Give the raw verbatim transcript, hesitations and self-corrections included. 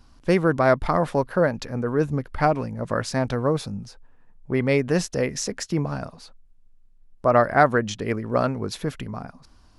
favored by a powerful current and the rhythmic paddling of our Santa Rosans, we made this day sixty miles. But our average daily run was fifty miles.